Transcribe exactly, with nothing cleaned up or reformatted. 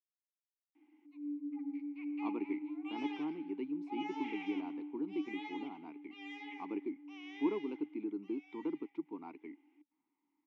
அவர்கள் தனக்கான எதையும் செய்து கொள்ள இயலாத குழந்தைகளைப் போல ஆனார்கள். அவர்கள் புற உலகத்திலிருந்து தொடர்பற்று போனார்கள்.